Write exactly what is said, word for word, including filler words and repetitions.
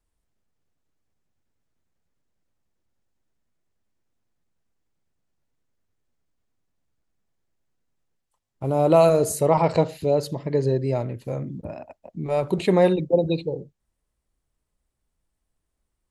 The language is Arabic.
انا لا الصراحه خاف اسمع حاجه زي دي يعني، فما ما كنتش مايل للجانب ده شويه.